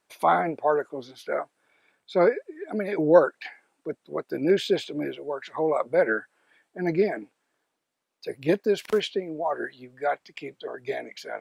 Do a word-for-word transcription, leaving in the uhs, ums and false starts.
fine particles and stuff. So, I mean, it worked. But what the new system is, it works a whole lot better. And again, to get this pristine water, you've got to keep the organics out